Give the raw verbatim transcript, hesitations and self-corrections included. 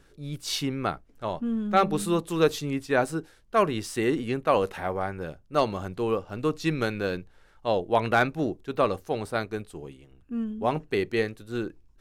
依亲嘛，哦，嗯、当然不是说住在亲戚家，是到底谁已经到了台湾了？那我们很多很多金门人哦，往南部就到了凤山跟左营，嗯，往北边就是